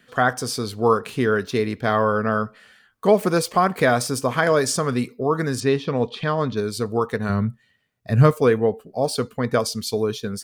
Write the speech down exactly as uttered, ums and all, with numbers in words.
practices work here at J D Power. And our goal for this podcast is to highlight some of the organizational challenges of work at home. And hopefully we'll also point out some solutions